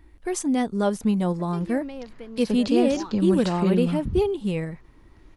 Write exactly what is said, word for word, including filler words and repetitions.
Person that loves me no longer. If he did, he would already have been here.